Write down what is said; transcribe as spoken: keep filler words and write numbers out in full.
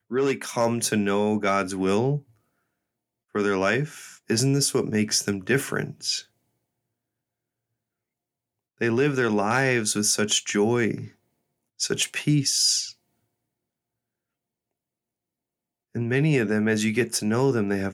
really come to know God's will for their life, isn't this what makes them different? They live their lives with such joy, such peace. And many of them, as you get to know them, they have